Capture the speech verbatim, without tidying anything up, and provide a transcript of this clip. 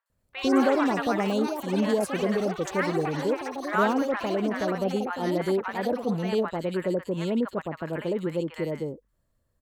பின்வரும் அட்டவணை இந்தியா சுதந்திரம் பெற்றதிலிருந்து இராணுவ தலைமை தளபதி அல்லது அதற்கு முந்தைய பதவிகளுக்கு நியமிக்கப்பட்டவர்களை விவரிக்கிறது.